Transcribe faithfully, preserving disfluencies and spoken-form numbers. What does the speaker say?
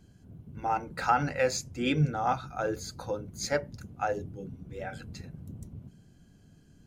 Man kann es demnach als Konzeptalbum werten.